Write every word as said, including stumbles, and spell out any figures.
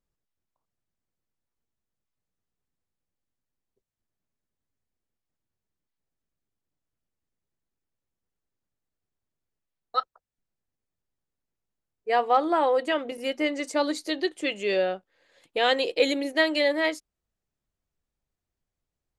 Ya vallahi hocam biz yeterince çalıştırdık çocuğu. Yani elimizden gelen her